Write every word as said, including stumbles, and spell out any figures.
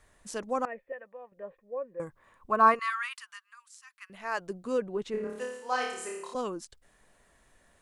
said what I said above dost wonder, when I narrated that no second had the good which in this light is enclosed.